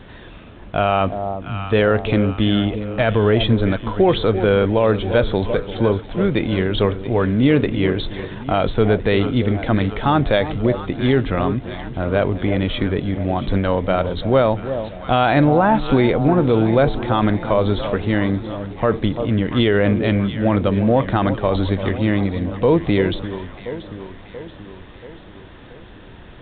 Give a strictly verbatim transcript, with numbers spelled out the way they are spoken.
Uh, there can be aberrations in the course of the large vessels that flow through the ears or, or near the ears, uh, so that they even come in contact with the eardrum. Uh, that would be an issue that you'd want to know about as well. Uh, and lastly, one of the less common causes for hearing heartbeat in your ear, and, and one of the more common causes if you're hearing it in both ears,